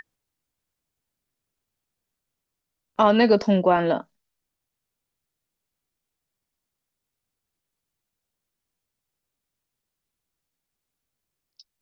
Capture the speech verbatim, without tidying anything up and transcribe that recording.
哦，那个通关了。